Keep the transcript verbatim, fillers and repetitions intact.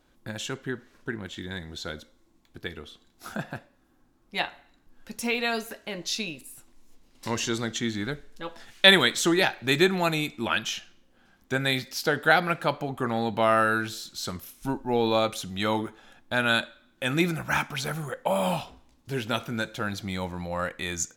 Uh, she'll pretty much eat anything besides potatoes. Yeah. Potatoes and cheese. Oh, she doesn't like cheese either? Nope. Anyway, so yeah, they didn't want to eat lunch. Then they start grabbing a couple granola bars, some fruit roll-ups, some yogurt, and uh, and leaving the wrappers everywhere. Oh, there's nothing that turns me over more is